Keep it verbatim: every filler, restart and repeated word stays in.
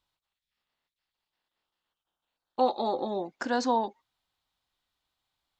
어, 어, 어. 그래서